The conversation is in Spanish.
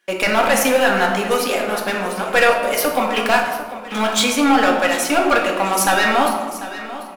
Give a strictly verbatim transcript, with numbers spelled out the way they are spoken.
que no recibe donativos y ya nos vemos, ¿no? Pero eso complica muchísimo la operación porque como sabemos